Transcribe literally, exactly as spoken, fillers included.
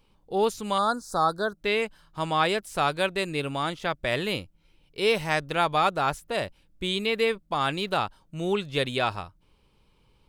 ओस्मान सागर ते हमायत सागर दे निर्माण शा पैह्‌लें, एह् हैदराबाद आस्तै पीने दे पानी दा मूल जरिया हा।